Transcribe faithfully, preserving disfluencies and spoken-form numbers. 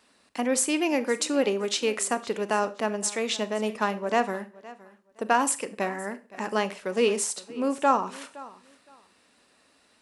and receiving a gratuity which he accepted without demonstration of any kind whatever, the basket-bearer, at length released, moved off.